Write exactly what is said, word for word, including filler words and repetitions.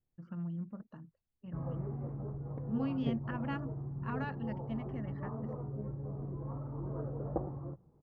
Fue muy importante, pero bueno. Muy bien, Abraham, ahora la que tiene que dejarte es